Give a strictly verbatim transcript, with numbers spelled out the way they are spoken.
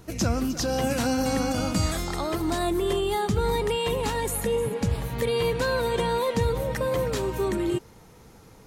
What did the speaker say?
चंचल अमानिया मने आसी प्रेमर रंग बोली